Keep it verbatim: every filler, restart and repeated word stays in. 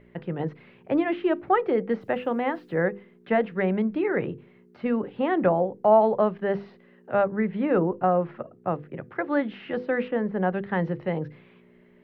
documents. And, you know, she appointed the special master, Judge Raymond Dearie, to handle all of this uh, review of, of, you know, privilege assertions and other kinds of things.